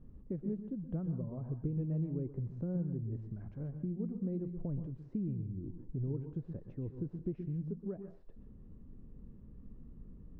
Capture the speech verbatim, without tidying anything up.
If Mister Dunbar had been in any way concerned in this matter, he would have made a point of seeing you in order to set your suspicions at rest.